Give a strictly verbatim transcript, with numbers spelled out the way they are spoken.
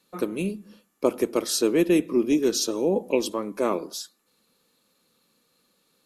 camí perquè persevere i prodigue saó als bancals.